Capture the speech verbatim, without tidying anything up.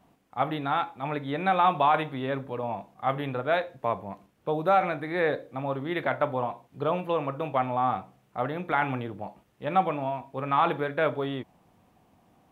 அப்படின்னா நம்மளுக்கு என்னெல்லாம் பாதிப்பு ஏற்படும் அப்படின்றத பார்ப்போம். இப்போ உதாரணத்துக்கு நம்ம ஒரு வீடு கட்ட போகிறோம், கிரவுண்ட் ஃப்ளோர் மட்டும் பண்ணலாம் அப்படின்னு பிளான் பண்ணியிருப்போம். என்ன பண்ணுவோம், ஒரு நாலு பேர்கிட்ட போய்